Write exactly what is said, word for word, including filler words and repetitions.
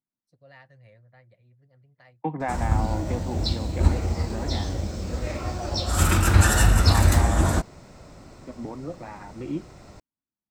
Sô cô la thương hiệu người ta dạy tiếng Anh tiếng Tây. Quốc gia nào tiêu thụ nhiều kẹo nhất trên thế giới nhỉ? Chọn bốn nước là Mỹ,